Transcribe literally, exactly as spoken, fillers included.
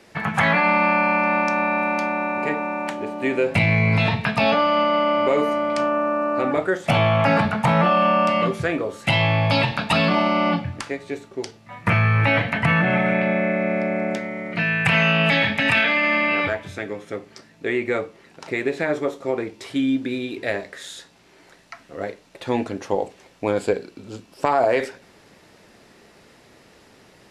Okay, let's do the both humbuckers, both singles. Okay, it's just cool. Now back to singles. So there you go. Okay, this has what's called a T B X. All right, tone control. When it's at five,